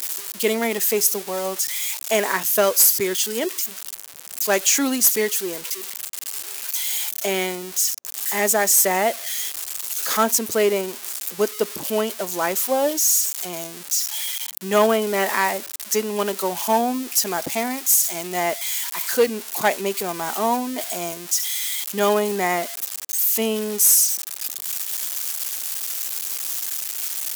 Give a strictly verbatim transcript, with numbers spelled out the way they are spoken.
getting ready to face the world, and I felt spiritually empty, like truly spiritually empty. And as I sat contemplating what the point of life was, and knowing that I didn't want to go home to my parents, and that I couldn't quite make it on my own, and knowing that things